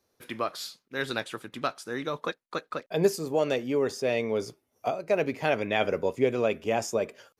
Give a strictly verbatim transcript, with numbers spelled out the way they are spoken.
fifty bucks. There's an extra fifty bucks. There you go. Click, click, click. And this was one that you were saying was uh, going to be kind of inevitable. If you had to like guess, like